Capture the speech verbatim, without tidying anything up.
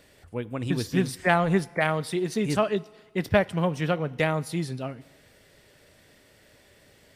when he his, was his down his down season. It's it's, it's it's Patrick Mahomes. You're talking about down seasons, aren't you?